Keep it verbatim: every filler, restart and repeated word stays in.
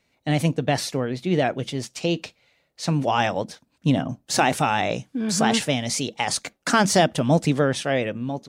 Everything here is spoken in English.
And I think the best stories do that, which is take some wild, you know, sci-fi mm-hmm. slash fantasy-esque concept, a multiverse, right? A multi-